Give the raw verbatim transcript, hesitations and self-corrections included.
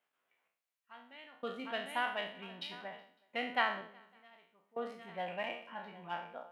Almeno così pensava il principe, tentando di indovinare i propositi del re al riguardo.